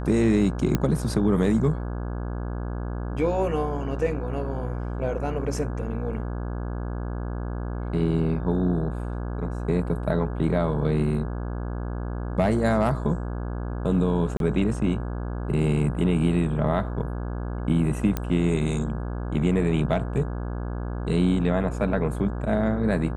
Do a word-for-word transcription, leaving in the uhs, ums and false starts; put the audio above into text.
¿Usted qué, cuál es su seguro médico? Yo no, no tengo, no, la verdad no presento ninguno. Eh, uh, no sé, esto está complicado. Eh, vaya abajo, cuando se retire, sí, eh, tiene que ir abajo y decir que, que viene de mi parte, y ahí le van a hacer la consulta gratis.